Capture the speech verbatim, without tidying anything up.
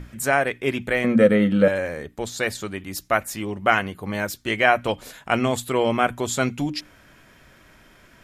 e riprendere il possesso degli spazi urbani, come ha spiegato al nostro Marco Santucci.